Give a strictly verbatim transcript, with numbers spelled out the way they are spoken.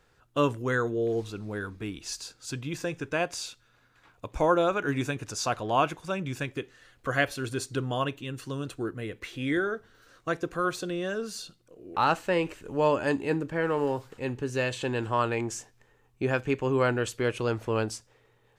of werewolves and werebeasts. So do you think that that's a part of it, or do you think it's a psychological thing? Do you think that perhaps there's this demonic influence where it may appear like the person is? I think, well, in, in the paranormal, in possession and hauntings, you have people who are under spiritual influence.